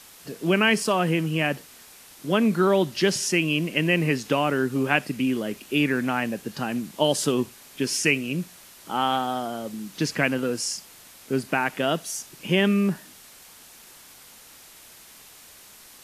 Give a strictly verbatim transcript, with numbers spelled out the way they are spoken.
when I saw him, he had one girl just singing, and then his daughter, who had to be like eight or nine at the time, also just singing. Um, just kind of those those backups. Him.